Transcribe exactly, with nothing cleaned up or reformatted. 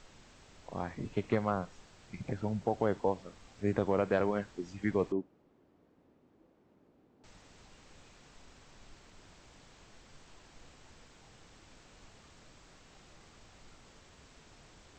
Ay, es que, ¿qué más? Es que son un poco de cosas. No sé si te acuerdas de algo en específico tú.